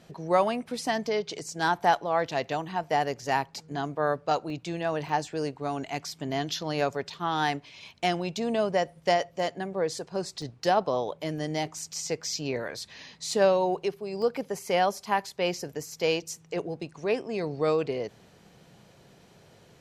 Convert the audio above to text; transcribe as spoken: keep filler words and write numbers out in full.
growing percentage. It's not that large. I don't have that exact number, but we do know it has really grown exponentially over time. And we do know that that, that number is supposed to double in the next six years. So if we look at the sales tax base of the states, it will be greatly eroded.